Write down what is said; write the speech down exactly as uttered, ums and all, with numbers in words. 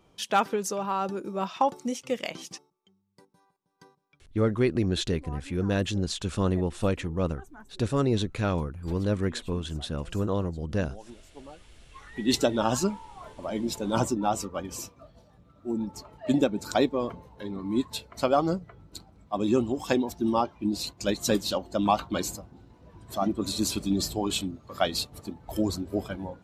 Staffel so habe, überhaupt nicht gerecht. You are greatly mistaken if you imagine that Stefani will fight your brother. Stefani is a coward who will never expose himself to an honorable death. Bin ich der Nase, aber eigentlich der Nase Nase weiß. Und bin der Betreiber einer Met-Taverne. Aber hier in Hochheim auf dem Markt bin ich gleichzeitig auch der Marktmeister. Verantwortlich ist für den historischen Bereich auf dem großen Hochheimer